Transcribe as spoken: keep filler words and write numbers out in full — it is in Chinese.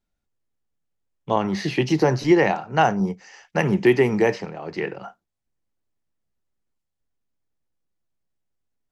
哦，你是学计算机的呀？那你那你对这应该挺了解的了。